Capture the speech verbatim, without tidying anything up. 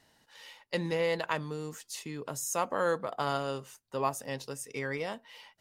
And then I moved to a suburb of the Los Angeles area,